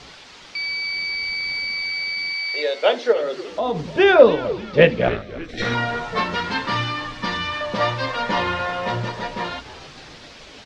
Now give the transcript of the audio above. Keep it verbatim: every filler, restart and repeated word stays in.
The Adventures of Bill Tidgar.